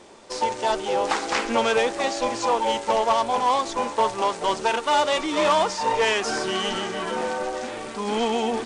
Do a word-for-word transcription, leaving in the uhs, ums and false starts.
Decirte adiós, no me dejes ir solito, vámonos juntos los dos, verdad de Dios que sí. Tú